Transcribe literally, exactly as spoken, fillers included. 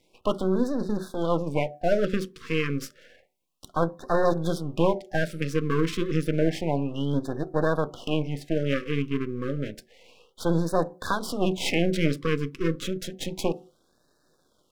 But the reason he fails is that all of his plans are, are like just built off of his emotion, his emotional needs, or whatever pain he's feeling at any given moment. So he's like constantly changing his plans to, to, to, to